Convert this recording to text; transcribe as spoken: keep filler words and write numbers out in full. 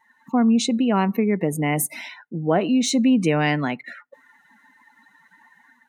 you should be on for your business, what you should be doing, like